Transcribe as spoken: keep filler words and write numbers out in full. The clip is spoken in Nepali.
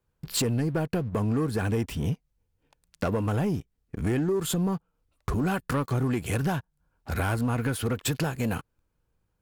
चेन्नईबाट बङ्गलोर जाँदै थिएँ तब मलाई वेल्लोरसम्म ठुला ट्रकहरूले घेर्दा राजमार्ग सुरक्षित लागेन।